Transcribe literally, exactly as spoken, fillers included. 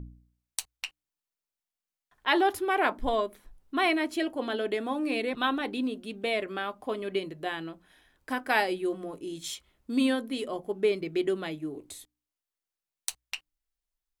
Alot mar apoth, ma en achiel kuom alode ma ong'ere ma madini gi ber ma konyo dend dhano, kaka yomo ich, miyo dhi oko bende bedo mayot.